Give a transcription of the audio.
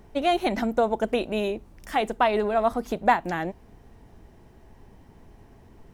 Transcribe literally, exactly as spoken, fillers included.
นี่ยังเห็นทำตัวปกติดีใครจะไปรู้แล้วว่าเขาคิดแบบนั้น